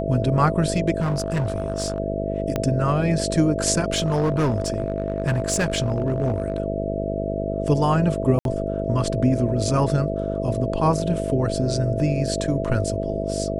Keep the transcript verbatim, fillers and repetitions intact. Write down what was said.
When democracy becomes envious, it denies to exceptional ability an exceptional reward. The line of growth must be the resultant of the positive forces in these two principles.